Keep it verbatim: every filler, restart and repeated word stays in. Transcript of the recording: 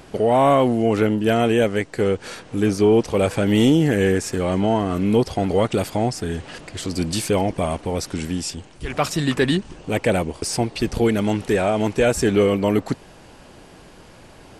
endroit où j'aime bien aller avec les autres, la famille, et c'est vraiment un autre endroit que la France et quelque chose de différent par rapport à ce que je vis ici. Quelle partie de l'Italie ? La Calabre, San Pietro in Amantea. Amantea, c'est le, dans le coup